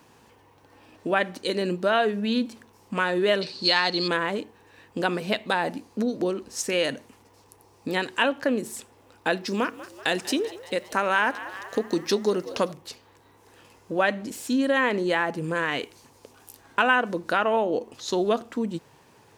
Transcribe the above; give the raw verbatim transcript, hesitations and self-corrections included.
wadde eɗen mbawi wiide ma wel yaari maaye ngam heɓɓade ɓuuɓol seeɗa ñan alkamis aljuma altine e talata koko jogori tobde wadde sirani yaadi maaye alarba garowo so waktuji